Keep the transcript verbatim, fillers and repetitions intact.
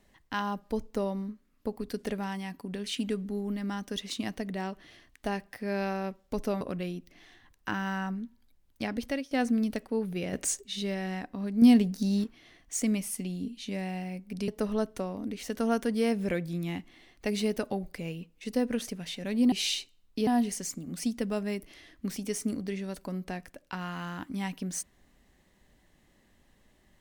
a potom, pokud to trvá nějakou delší dobu, nemá to řešení a tak dál, tak potom odejít. A já bych tady chtěla zmínit takovou věc, že hodně lidí si myslí, že když, tohleto, když se tohleto děje v rodině, takže je to OK, že to je prostě vaše rodina, je, že se s ní musíte bavit, musíte s ní udržovat kontakt a nějakým